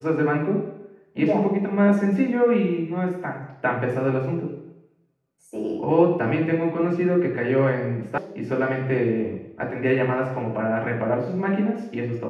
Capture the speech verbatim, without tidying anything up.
cosas de banco y es un Ya. poquito más sencillo y no es tan, tan pesado el asunto. Sí. O también tengo un conocido que cayó en estafa y solamente atendía llamadas como para reparar sus máquinas y eso es todo.